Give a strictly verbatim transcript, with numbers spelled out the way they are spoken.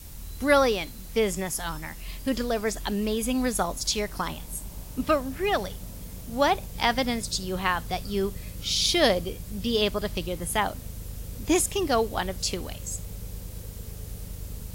brilliant business owner who delivers amazing results to your clients. But really, what evidence do you have that you should be able to figure this out? This can go one of two ways.